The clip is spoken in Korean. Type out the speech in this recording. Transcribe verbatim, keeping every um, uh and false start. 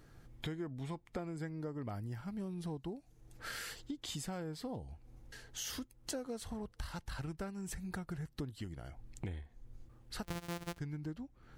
되게 무섭다는 생각을 많이 하면서도 이 기사에서 숫자가 서로 다 다르다는 생각을 했던 기억이 나요. 네. 사 됐는데도